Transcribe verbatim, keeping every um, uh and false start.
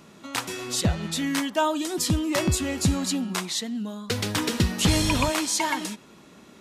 想知道阴晴圆缺究竟为什么？天会下雨